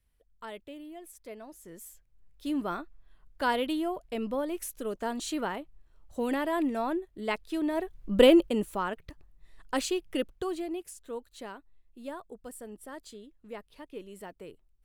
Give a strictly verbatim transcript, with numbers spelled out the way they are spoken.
Arterial stenosis किंवा cardioembolic स्त्रोतांशिवाय होणारा non lacunar brain infarct अशी क्रिप्टोजेनिक स्ट्रोकच्या या उपसंचाची व्याख्या केली जाते.